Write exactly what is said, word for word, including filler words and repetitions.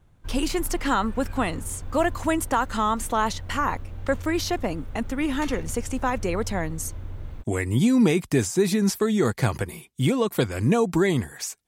Vacations to come with Quince. Go to quince.com slash pack for free shipping and three sixty-five day returns. When you make decisions for your company, you look for the no-brainers.